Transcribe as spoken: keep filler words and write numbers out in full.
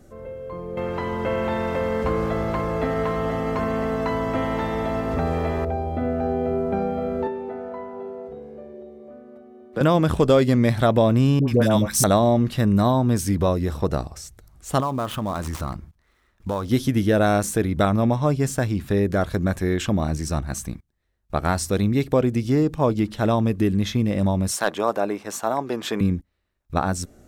به نام خدای مهربانی، به نام سلام که نام زیبای خداست. سلام بر شما عزیزان. با یکی دیگر از سری برنامه‌های صحیفه در خدمت شما عزیزان هستیم و قصد داریم یک بار دیگه پای کلام دلنشین امام سجاد علیه السلام بنشینیم و از